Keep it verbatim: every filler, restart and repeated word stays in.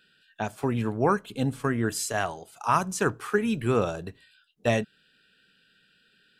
uh, for your work and for yourself, odds are pretty good that